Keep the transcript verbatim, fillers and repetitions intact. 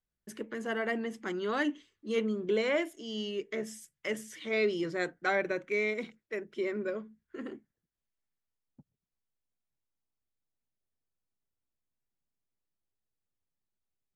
que pensar ahora en español y en inglés y es, es heavy, o sea, la verdad que te entiendo.